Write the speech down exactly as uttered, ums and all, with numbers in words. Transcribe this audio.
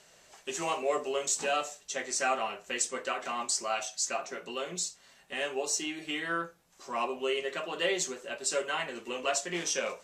If you want more balloon stuff, check us out on facebook dot com slash Scott Tripp Balloons. And we'll see you here probably in a couple of days with episode nine of the Balloon Blast Video Show.